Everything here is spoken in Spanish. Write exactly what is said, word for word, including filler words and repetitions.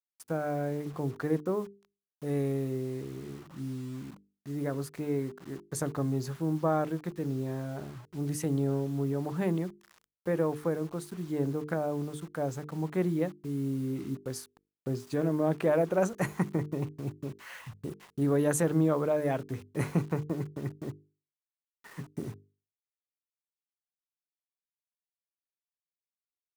Está en concreto, eh, y digamos que, eh, pues, al comienzo fue un barrio que tenía un diseño muy homogéneo, pero fueron construyendo cada uno su casa como quería y y pues pues yo no me voy a quedar atrás y voy a hacer mi obra de arte.